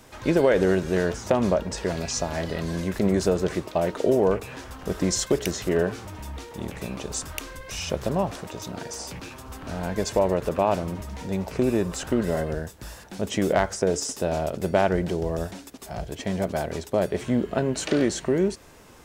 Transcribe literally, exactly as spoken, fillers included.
Either way, there, there are thumb buttons here on the side, and you can use those if you'd like, or with these switches here, you can just shut them off, which is nice. Uh, I guess while we're at the bottom, the included screwdriver lets you access the, the battery door uh, to change out batteries, but if you unscrew these screws,